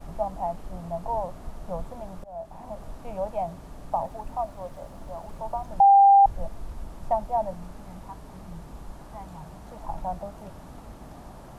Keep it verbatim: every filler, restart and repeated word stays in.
状态是能够有这么一个就有点保护创作者一个乌托邦的，是像这样的年轻人，他可以在两个市场上都去